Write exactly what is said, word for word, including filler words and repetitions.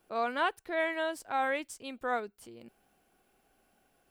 Walnut kernels are rich in protein.